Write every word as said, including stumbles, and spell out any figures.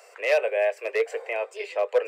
नया लगाया है, इसमें देख सकते हैं आप ये शॉपर